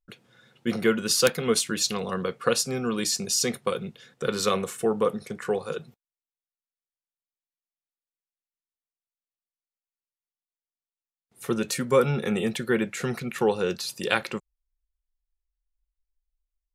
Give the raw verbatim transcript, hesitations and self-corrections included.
We can go to the second most recent alarm by pressing and releasing the sync button that is on the four button control head. For the two button and the integrated trim control heads, the active